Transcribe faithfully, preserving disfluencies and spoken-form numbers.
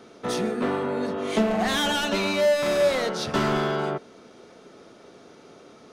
Truth out on the edge.